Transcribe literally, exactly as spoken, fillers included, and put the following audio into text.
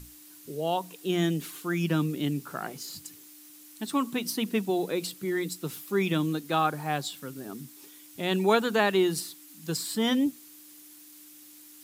Walk in freedom in Christ. I just want to see people experience the freedom that God has for them. And whether that is the sin